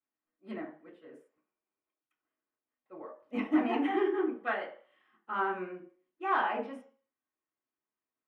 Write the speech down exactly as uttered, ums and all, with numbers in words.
you know, which is the world. I mean, but um, yeah, I just,